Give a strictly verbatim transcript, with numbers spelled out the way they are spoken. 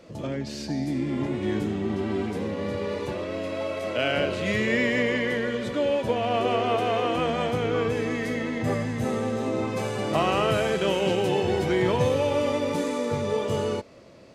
I see you as years go by. I know the old